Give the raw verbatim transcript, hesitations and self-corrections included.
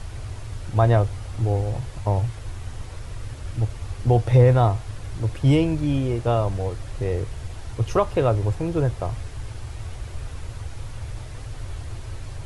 만약 뭐, 어, 뭐, 뭐 배나 뭐 비행기가 뭐 이렇게 뭐 추락해가지고 생존했다.